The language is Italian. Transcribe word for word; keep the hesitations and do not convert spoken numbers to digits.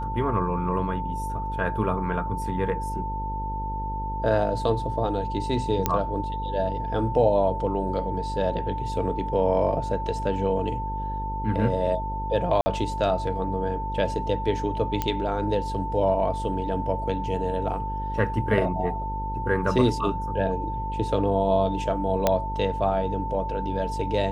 Prima non l'ho non l'ho mai vista, cioè tu la- me la consiglieresti? Eh, Sons of Anarchy, sì, sì, te la Ah, consiglierei. È un po', un po' lunga come serie perché sono tipo sette stagioni, mhm. eh, però ci sta secondo me. Cioè, se ti è piaciuto Peaky Blinders, un po' assomiglia un po' a quel genere là. Cioè ti Eh, prende, ti prende sì, sì, ti abbastanza. prende. Ci sono, diciamo, lotte, fight un po' tra diverse gang.